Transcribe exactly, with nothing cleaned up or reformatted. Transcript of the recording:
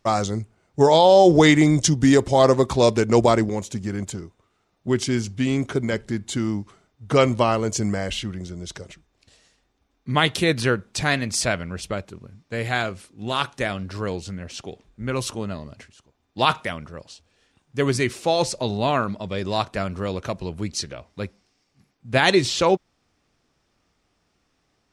Rising. We're all waiting to be a part of a club that nobody wants to get into, which is being connected to gun violence and mass shootings in this country. My kids are ten and seven, respectively. They have lockdown drills in their school, middle school and elementary school. Lockdown drills. There was a false alarm of a lockdown drill a couple of weeks ago. Like, that is so